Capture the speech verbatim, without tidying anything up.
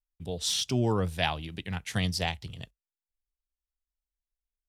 store of value, but you're not transacting in it.